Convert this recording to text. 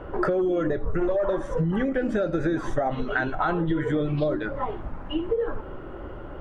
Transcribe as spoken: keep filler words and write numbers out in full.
covered a plot of mutant synthesis from an unusual murder.